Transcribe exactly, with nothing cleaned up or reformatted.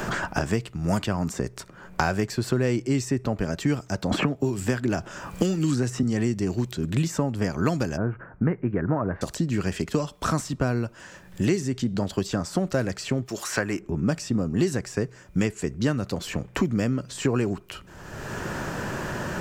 avec moins quarante-sept. Avec ce soleil et ces températures, attention au verglas. On nous a signalé des routes glissantes vers l'emballage, mais également à la sortie du réfectoire principal. Les équipes d'entretien sont à l'action pour saler au maximum les accès, mais faites bien attention tout de même sur les routes.